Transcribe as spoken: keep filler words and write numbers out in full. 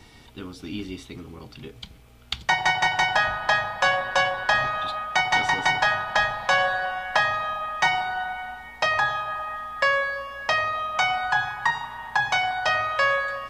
it was the easiest thing in the world to do. Just, just listen.